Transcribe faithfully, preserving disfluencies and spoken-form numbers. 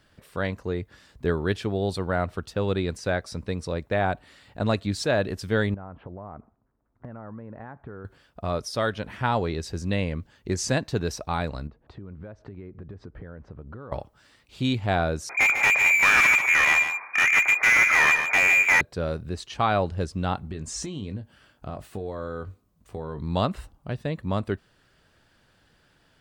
frankly. There are rituals around fertility and sex and things like that. And like you said, it's very nonchalant. And our main actor, uh, Sergeant Howie is his name, is sent to this island to investigate the disappearance of a girl. He has... Uh, this child has not been seen uh, for for a month, I think, month or